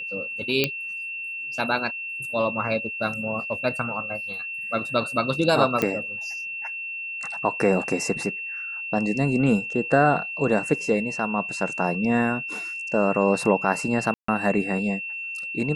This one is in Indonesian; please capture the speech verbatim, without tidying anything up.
gitu. Jadi bisa banget kalau mau hybrid bang, mau offline sama online-nya. Bagus-bagus bagus juga bang, okay. bagus-bagus. Oke oke sip sip. Lanjutnya gini, kita udah fix ya ini sama pesertanya, terus lokasinya sama hari hanya. Ini